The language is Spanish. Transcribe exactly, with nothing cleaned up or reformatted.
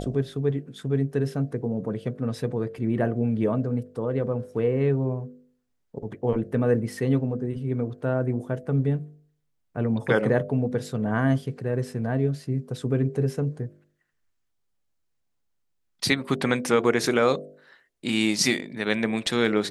súper, súper, súper interesante, como por ejemplo, no sé, puedo escribir algún guión de una historia para un juego, o, o el tema del diseño, como te dije, que me gusta dibujar también. A lo mejor Claro. crear como personajes, crear escenarios, sí, está súper interesante. Sí, justamente va por ese lado. Y sí, depende mucho de los